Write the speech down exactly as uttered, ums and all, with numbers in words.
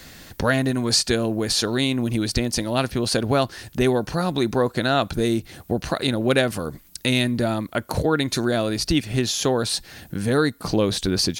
Brandon was still with Serene when he was dancing. A lot of people said, well, they were probably broken up. They were, pro- you know, whatever. And um, according to Reality Steve, his source very close to the situation,